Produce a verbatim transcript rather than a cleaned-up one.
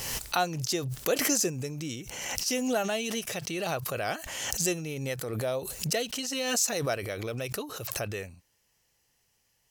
आं जोबोद गोजोनदों दि जों लानाय रैखाथि राहाफोरा जोंनि नेटवर्कआव जायखिजाया साइबार गाग्लोबनायखौ होबथादों।